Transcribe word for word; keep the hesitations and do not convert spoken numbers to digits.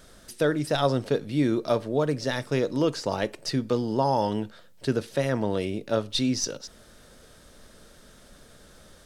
thirty thousand foot view of what exactly it looks like to belong to the family of Jesus.